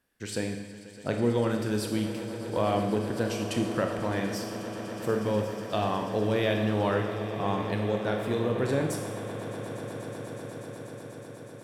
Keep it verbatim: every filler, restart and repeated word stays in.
Interesting. Like we're going into this week um, with potentially two prep plans for both um, away at Newark um, and what that field represents.